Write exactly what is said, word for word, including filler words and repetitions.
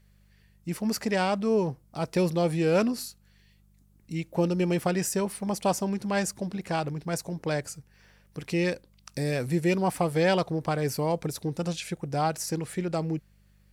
E fomos criados até os nove anos. E quando minha mãe faleceu, foi uma situação muito mais complicada, muito mais complexa. Porque é, viver numa favela como Paraisópolis, com tantas dificuldades, sendo filho da